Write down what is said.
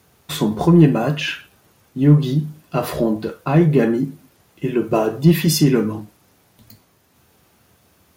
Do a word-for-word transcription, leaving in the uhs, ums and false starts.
Pour son premier match, Yugi affronte Aigami et le bat difficilement.